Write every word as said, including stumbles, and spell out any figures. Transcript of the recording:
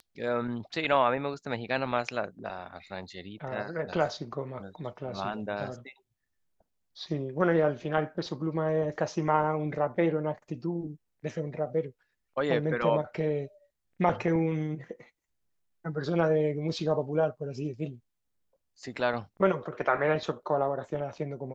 Em, sí, no, a mí me gusta mexicana más la, la rancherita, Ah, el las, clásico, más, las más clásico, bandas, claro. sí. Sí, bueno, y al final Peso Pluma es casi más un rapero en actitud de ser un rapero, Oye, realmente pero más que, más que un- una persona de música popular, por así decirlo. sí, claro. Bueno, porque también ha hecho colaboraciones haciendo como